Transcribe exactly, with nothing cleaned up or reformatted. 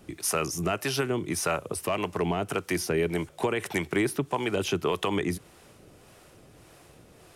sa znatiželjom i sa stvarno promatrati sa jednim korektnim pristupom i da će o tome iz...